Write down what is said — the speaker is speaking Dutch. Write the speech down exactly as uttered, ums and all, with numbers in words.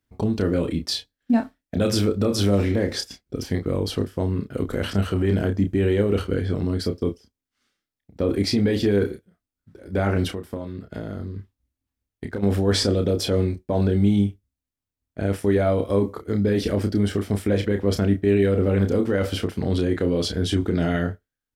komt er wel iets. Ja. En dat is, dat is wel relaxed. Dat vind ik wel een soort van ook echt een gewin uit die periode geweest. Ondanks dat dat... dat ik zie een beetje daarin een soort van... Um, ik kan me voorstellen dat zo'n pandemie uh, voor jou ook een beetje af en toe een soort van flashback was naar die periode waarin het ook weer even een soort van onzeker was en zoeken naar